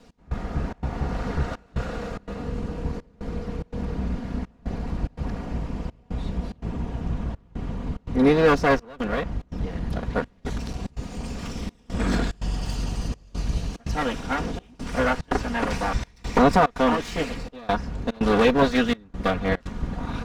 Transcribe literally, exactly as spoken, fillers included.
You needed a size eleven, right? Yeah. That's how they come? Or that's just an ever box? Well, that's how it comes. Oh, yeah. And the label's usually down here.